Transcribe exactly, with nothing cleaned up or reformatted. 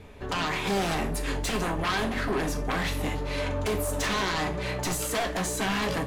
our hands to the one who is worth it. It's time to set aside the